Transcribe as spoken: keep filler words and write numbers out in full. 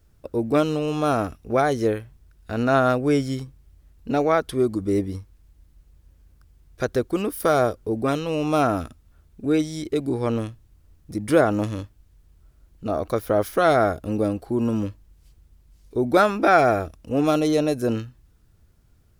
oguanum a wɔayer anaa woeyi na wɔatow egu beebi. Pataku no fa oguanum a woeyi egu hɔ no dze durar no ho, na ɔkɔfrafra nguankuw no mu. Oguamba a nwoma no yɛ ne dzen.